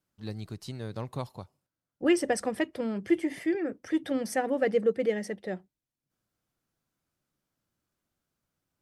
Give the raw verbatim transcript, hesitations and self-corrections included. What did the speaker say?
de la nicotine dans le corps, quoi. Oui, c'est parce qu'en fait, ton plus tu fumes, plus ton cerveau va développer des récepteurs.